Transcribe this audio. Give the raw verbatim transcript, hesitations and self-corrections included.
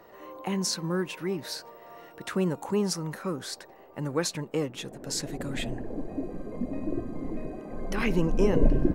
and submerged reefs between the Queensland coast and the western edge of the Pacific Ocean. Diving in